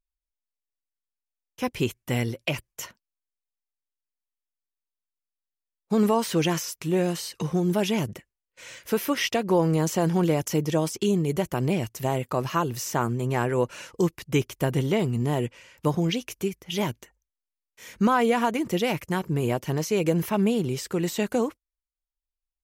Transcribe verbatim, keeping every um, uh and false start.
Kapitel ett. Hon var så rastlös och hon var rädd. För första gången sedan hon lät sig dras in i detta nätverk av halvsanningar och uppdiktade lögner var hon riktigt rädd. Maja hade inte räknat med att hennes egen familj skulle söka upp.